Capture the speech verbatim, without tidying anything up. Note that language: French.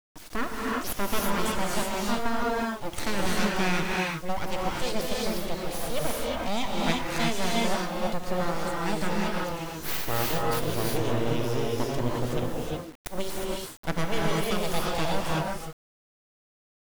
Oui,